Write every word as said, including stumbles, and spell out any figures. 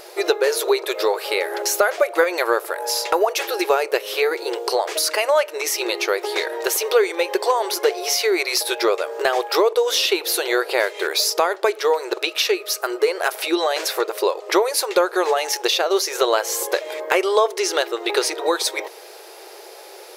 The best way to draw hair. Start by grabbing a reference. I want you to divide the hair in clumps, kinda like in this image right here. The simpler you make the clumps, the easier it is to draw them. Now draw those shapes on your characters. Start by drawing the big shapes and then a few lines for the flow. Drawing some darker lines in the shadows is the last step. I love this method because it works with